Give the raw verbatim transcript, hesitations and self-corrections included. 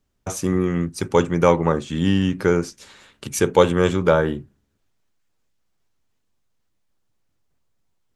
Assim, você pode me dar algumas dicas? O que que você pode me ajudar aí?